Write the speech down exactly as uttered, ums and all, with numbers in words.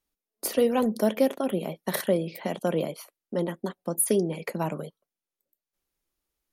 Trwy wrando ar gerddoriaeth a chreu cerddoriaeth, mae'n adnabod seiniau cyfarwydd.